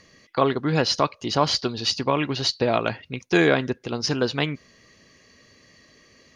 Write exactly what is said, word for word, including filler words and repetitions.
algab ühes taktis astumisest juba algusest peale ning tööandjatel on selles mäng